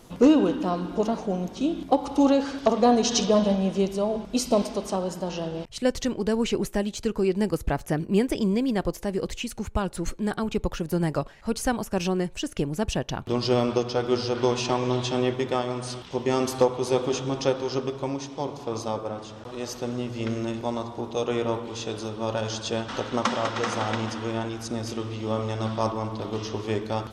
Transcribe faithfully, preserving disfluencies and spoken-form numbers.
Były tam porachunki, o których organy ścigania nie wiedzą i stąd to całe zdarzenie. Śledczym udało się ustalić tylko jednego sprawcę, między innymi na podstawie odcisków palców na aucie pokrzywdzonego, choć sam oskarżony wszystkiemu zaprzecza. Dążyłem do czegoś, żeby osiągnąć, a nie biegając po Białymstoku z jakąś maczetą, żeby komuś portfel zabrać. Jestem niewinny, ponad półtorej roku siedzę w areszcie, tak naprawdę za nic, bo ja nic nie zrobiłem, nie napadłem tego człowieka.